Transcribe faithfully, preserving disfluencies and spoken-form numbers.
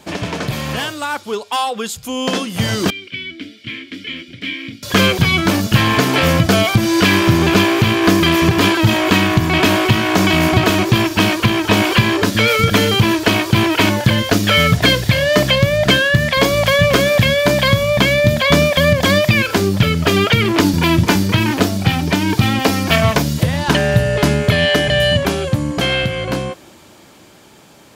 And life will always fool you.